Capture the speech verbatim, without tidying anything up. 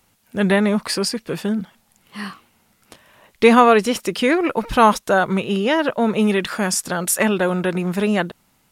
Den är också superfin. Ja. Det har varit jättekul att prata med er om Ingrid Sjöstrands Elda under din vrede.